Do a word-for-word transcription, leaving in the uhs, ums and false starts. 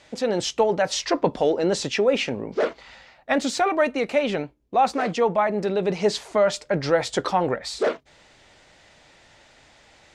and installed that stripper pole in the Situation Room. And to celebrate the occasion, last night Joe Biden delivered his first address to Congress.